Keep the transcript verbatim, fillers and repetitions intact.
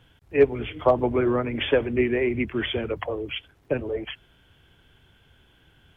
it was probably running seventy to eighty percent opposed, at least.